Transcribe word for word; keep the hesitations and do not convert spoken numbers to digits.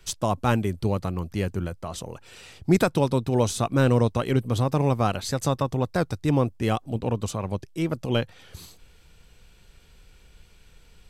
nostaa bändin tuotannon tietylle tasolle. Mitä tuolta on tulossa? Mä en odota, ja nyt mä saatan olla väärässä. Sieltä saattaa tulla täyttä timanttia, mutta odotusarvot eivät ole